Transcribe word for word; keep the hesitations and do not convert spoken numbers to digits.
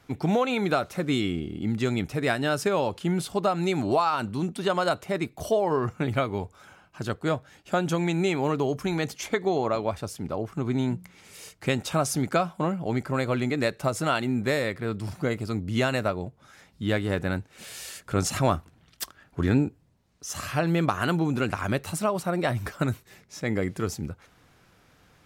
굿모닝입니다. 테디. 임지영님, 테디 안녕하세요. 김소담님, 와, 눈 뜨자마자 테디 콜이라고 하셨고요. 현종민님, 오늘도 오프닝 멘트 최고라고 하셨습니다. 오프닝 괜찮았습니까? 오늘 오미크론에 걸린 게 내 탓은 아닌데 그래도 누군가에 계속 미안하다고 이야기해야 되는 그런 상황. 우리는 삶의 많은 부분들을 남의 탓을 하고 사는 게 아닌가 하는 생각이 들었습니다.